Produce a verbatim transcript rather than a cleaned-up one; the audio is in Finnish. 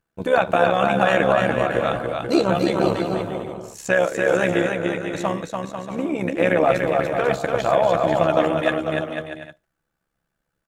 Työpäivä on ihan erilainen nykyään. Niin on, niin on. Se jotenkin, se on, se on, se on niin erilaista töissä, kun sä oot, niin sun ei tarvitse miettiä.